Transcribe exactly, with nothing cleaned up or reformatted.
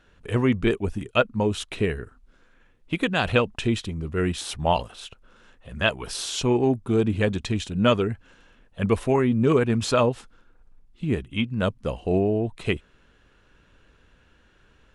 every bit with the utmost care. He could not help tasting the very smallest, and that was so good he had to taste another, and before he knew it himself, he had eaten up the whole cake.